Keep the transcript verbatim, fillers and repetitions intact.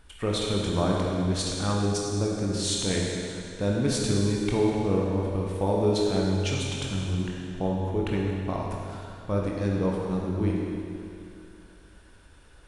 First her delight in Mister Allen's lengthened stay, then Miss Tilney told her of her father's having just determined on quitting Bath by the end of another week.